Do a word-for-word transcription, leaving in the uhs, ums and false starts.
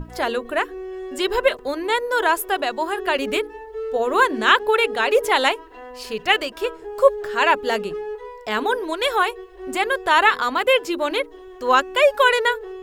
চালকরা যেভাবে অন্যান্য রাস্তা ব্যবহারকারীদের পরোয়া না করে গাড়ি চালায় সেটা দেখে খুব খারাপ লাগে। এমন মনে হয় যেন তারা আমাদের জীবনের তোয়াক্কাই করে না।